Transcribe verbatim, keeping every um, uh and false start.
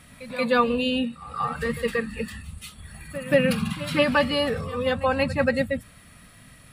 के जाऊंगी और ऐसे करके फिर छः बजे या पौने छः बजे फिर